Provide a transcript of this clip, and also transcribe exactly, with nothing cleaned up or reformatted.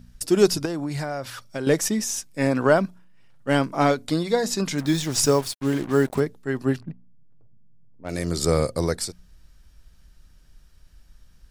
Studio today we have Alexis and Ram. Ram, uh, can you guys introduce yourselves really, very quick, very briefly? My name is uh, Alexis.